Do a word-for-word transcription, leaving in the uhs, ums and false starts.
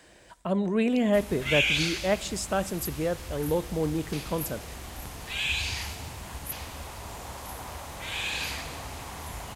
I'm really happy that we actually starting to get a lot more Nikon content.